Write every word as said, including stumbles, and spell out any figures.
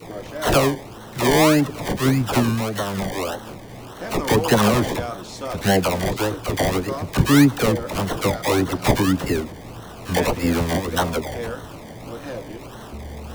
So, World three G mobile network. The generation of mobile network provided improved data transfer over three G. Most of you will not remember that.